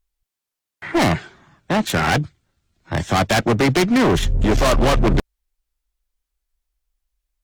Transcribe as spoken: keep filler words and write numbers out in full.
Huh. That's odd. I thought that would be big news. You thought what would be